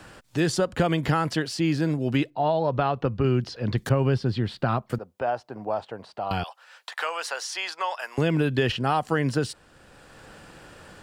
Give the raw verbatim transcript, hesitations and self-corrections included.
This upcoming concert season will be all about the boots, and Tecovas is your stop for the best in Western style. Tecovas has seasonal and limited edition offerings this